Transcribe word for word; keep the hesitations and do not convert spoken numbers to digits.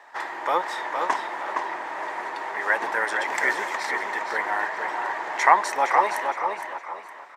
Boats, boats. We read that there was a jacuzzi, so we did bring our, bring our trunks, luckily, luckily, luckily.